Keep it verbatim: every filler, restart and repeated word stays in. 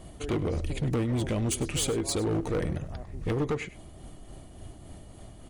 იქნება იმის გამოსვლა თუ საერთოდ უკრაინა ევროკავშირში